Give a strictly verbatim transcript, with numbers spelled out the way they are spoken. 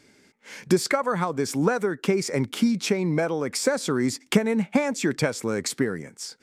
Discover how this leather case and keychain metal accessories can enhance your Tesla experience.